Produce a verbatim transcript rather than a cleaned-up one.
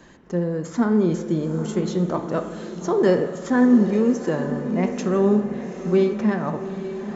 The son is the nutrition doctor. So the son use the natural way kind of